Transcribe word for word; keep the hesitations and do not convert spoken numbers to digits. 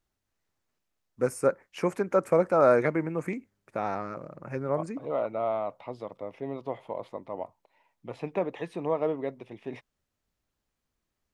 بس شفت انت اتفرجت على غبي منه فيه بتاع هاني آه، رمزي؟ ايوه، ده تهزر، ده الفيلم ده تحفه اصلا طبعا. بس انت بتحس ان هو غبي بجد في الفيلم.